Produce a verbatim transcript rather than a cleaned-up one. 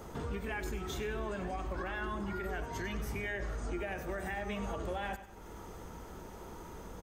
You could actually chill and walk around. You could have drinks here. You guys, we're having a blast.